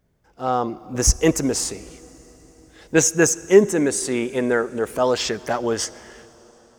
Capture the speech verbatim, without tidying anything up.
um, this intimacy, this, this intimacy in their, their fellowship that was